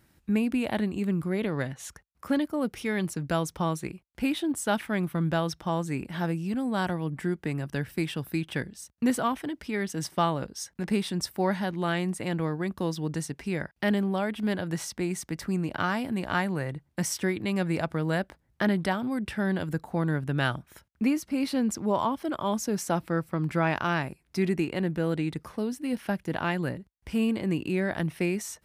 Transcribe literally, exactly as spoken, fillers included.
may be at an even greater risk. Clinical appearance of Bell's palsy. Patients suffering from Bell's palsy have a unilateral drooping of their facial features. This often appears as follows. The patient's forehead lines and or wrinkles will disappear. An enlargement of the space between the eye and the eyelid, a straightening of the upper lip, and a downward turn of the corner of the mouth. These patients will often also suffer from dry eye due to the inability to close the affected eyelid, pain in the ear and face,